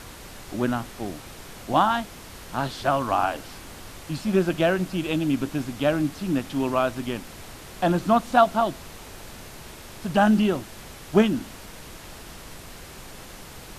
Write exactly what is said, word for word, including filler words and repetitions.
We're not full. Why? I shall rise. You see, there's a guaranteed enemy, but there's a guaranteeing that you will rise again. And it's not self-help. It's a done deal. Win.